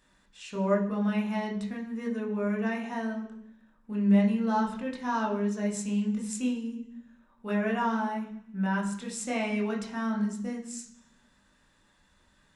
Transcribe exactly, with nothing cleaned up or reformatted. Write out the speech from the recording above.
Short while my head turned thitherward I held, when many lofter towers I seemed to see, whereat I, Master, say, what town is this?